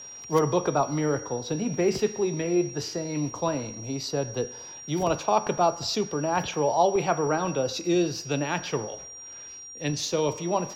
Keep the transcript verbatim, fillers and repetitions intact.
wrote a book about miracles, and he basically made the same claim. He said that you want to talk about the supernatural, all we have around us is the natural. And so if you want to